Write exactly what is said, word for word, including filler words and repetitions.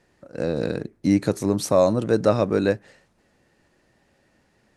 e, iyi katılım sağlanır ve daha böyle